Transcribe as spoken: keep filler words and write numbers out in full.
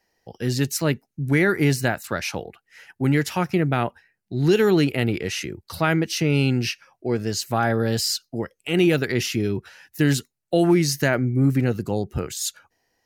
is it's like, where is that threshold? When you're talking about literally any issue, climate change or this virus or any other issue, there's always that moving of the goalposts.